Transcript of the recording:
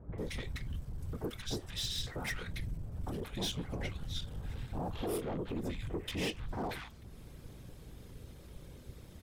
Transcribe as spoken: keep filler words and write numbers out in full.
Okay, because this track and its controls offer one of the additional